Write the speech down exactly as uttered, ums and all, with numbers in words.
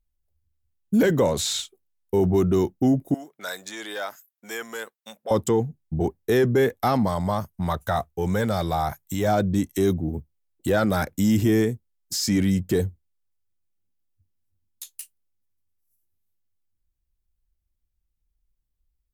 Lagos, obodo ukwu Nigeria na-eme mkpọtụ, bụ ebe a ma ama maka omenala ya dị egwu yana ihe siri ike.